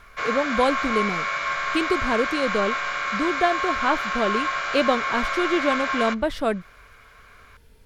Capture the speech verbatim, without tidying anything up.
এবং বল তুলে নেয়, কিন্তু ভারতীয় দল দুর্দান্ত হাফ ভলি এবং আশ্চর্যজনক লম্বা শট।